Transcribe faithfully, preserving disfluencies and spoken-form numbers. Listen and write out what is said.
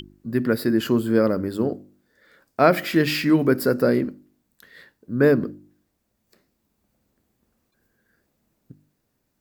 déplacer des choses vers la maison. Af ksheyesh shiur betzataim, même